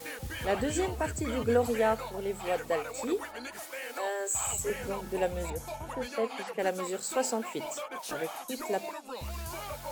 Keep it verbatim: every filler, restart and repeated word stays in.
La deuxième partie du Gloria pour les voix d'Alti, euh, c'est donc de la mesure trente-sept jusqu'à la mesure soixante-huit, avec toute la